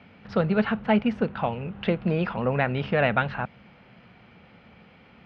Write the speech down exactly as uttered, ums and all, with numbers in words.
ส่วนที่ประทับใจที่สุดของทริปนี้ของโรงแรมนี้คืออะไรบ้างครับ